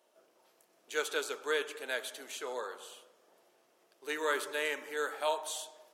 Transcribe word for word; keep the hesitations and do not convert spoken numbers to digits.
Just as a bridge connects two shores, Leroy's name here helps